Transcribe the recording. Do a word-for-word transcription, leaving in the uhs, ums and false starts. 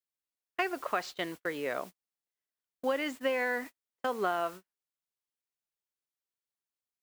I have a question for you. What is there to love